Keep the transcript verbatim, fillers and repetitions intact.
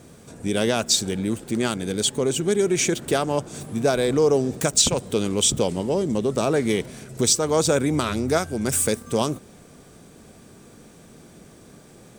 di ragazzi degli ultimi anni delle scuole superiori cerchiamo di dare loro un cazzotto nello stomaco in modo tale che questa cosa rimanga come effetto anche